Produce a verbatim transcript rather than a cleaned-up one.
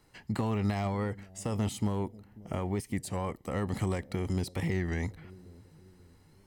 Golden Hour, Southern Smoke, uh, Whiskey Talk, The Urban Collective, Misbehaving.